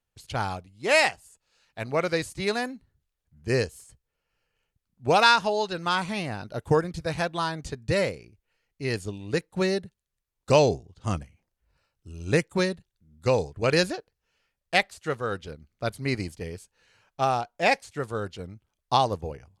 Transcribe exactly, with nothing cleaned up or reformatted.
child. Yes. And what are they stealing? This. What I hold in my hand, according to the headline today, is liquid gold, honey. Liquid gold. What is it? Extra virgin. That's me these days. Uh, extra virgin olive oil.